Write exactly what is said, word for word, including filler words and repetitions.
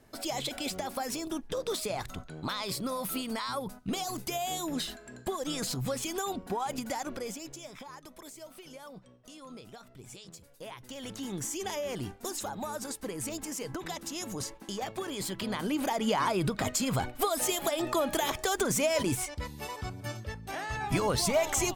Você acha que está fazendo tudo certo, mas no final, meu Deus! Por isso, você não pode dar o presente errado pro seu filhão. E o melhor presente é aquele que ensina ele, os famosos presentes educativos. E é por isso que na Livraria A Educativa, você vai encontrar todos eles. E você que se